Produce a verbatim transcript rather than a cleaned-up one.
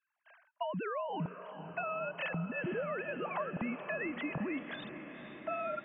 On their own, uh, and this area is already empty.